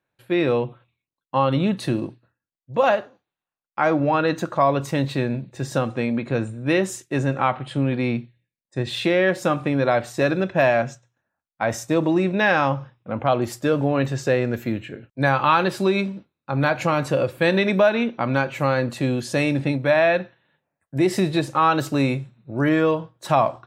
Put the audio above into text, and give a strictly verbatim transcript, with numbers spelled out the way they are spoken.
feel on YouTube. But I wanted to call attention to something because this is an opportunity to share something that I've said in the past, I still believe now, and I'm probably still going to say in the future. Now, honestly, I'm not trying to offend anybody. I'm not trying to say anything bad. This is just honestly real talk.